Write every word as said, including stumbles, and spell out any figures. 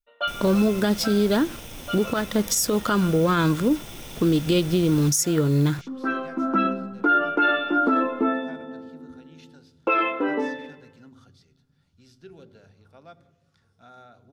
Omugga Kiyira gukwata kisooka mu buwanvu ku migga egiri mu nsi yonna.